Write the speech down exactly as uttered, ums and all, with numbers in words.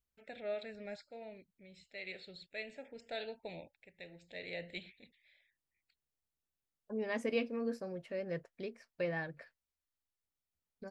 Terror es más como misterio, suspenso, justo algo como que te gustaría a ti. A mí una serie que me gustó mucho de Netflix fue Dark.